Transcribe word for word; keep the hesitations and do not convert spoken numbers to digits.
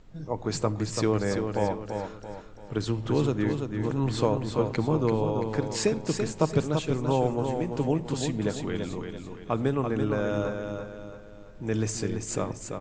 ho questa ambizione un po' presuntuosa di, non lo so, in qualche modo cre- sento che sta per nascere un nuovo movimento molto simile a quello, almeno nel, nell'essenza.